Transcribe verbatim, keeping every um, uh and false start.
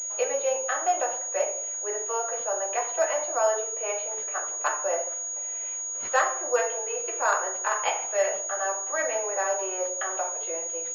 imaging and endoscopy with a focus on the gastroenterology patient's cancer pathway. Staff who work in these departments are experts and are brimming with ideas and opportunities.